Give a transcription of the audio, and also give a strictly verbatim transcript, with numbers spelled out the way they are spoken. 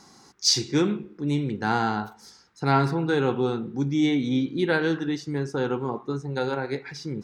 지금뿐입니다. 사랑하는 성도 여러분, 무디의 이 일화를 들으시면서 여러분 어떤 생각을 하게 하십니까?